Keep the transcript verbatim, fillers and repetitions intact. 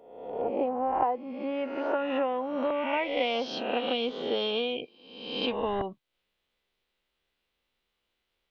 de São João do Nordeste pra conhecer, tipo,